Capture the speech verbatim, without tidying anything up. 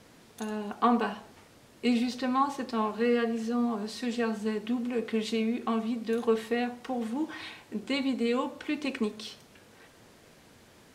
euh, en bas. Et justement, c'est en réalisant euh, ce jersey double que j'ai eu envie de refaire pour vous des vidéos plus techniques.